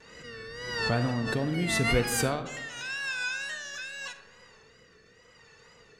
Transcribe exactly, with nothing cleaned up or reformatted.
Bah non, une cornemuse, ça peut être ça.